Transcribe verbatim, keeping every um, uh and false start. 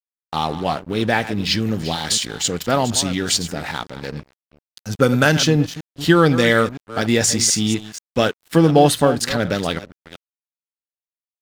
uh, what, way back in June of last year. So it's been almost a year since that happened. And has been mentioned here and there by the S E C, but for the most part, it's kind of been like a